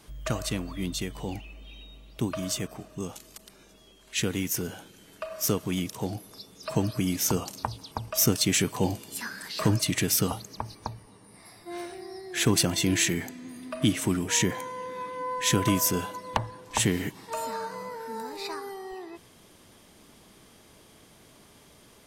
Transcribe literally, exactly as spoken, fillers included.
照见五蕴皆空，度一切苦厄。舍利子，色不异空，空不异色，色即是空，空即是色。受想行识，亦复如是。舍利子，是